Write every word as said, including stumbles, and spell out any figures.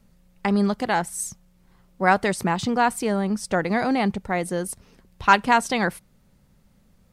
I mean, look at us. We're out there smashing glass ceilings, starting our own enterprises, podcasting our